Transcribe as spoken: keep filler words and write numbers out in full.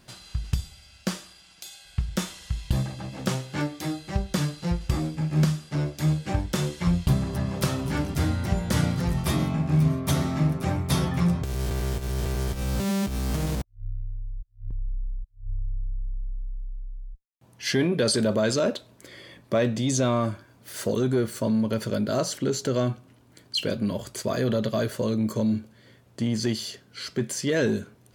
Schön, dass ihr dabei seid bei dieser Folge vom Referendarsflüsterer. Es werden noch zwei oder drei Folgen kommen, die sich speziell